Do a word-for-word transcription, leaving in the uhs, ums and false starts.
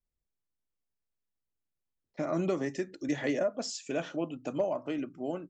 كان اندر ريتد ودي حقيقه، بس في الاخر برضه اتدمروا عن طريق لبرون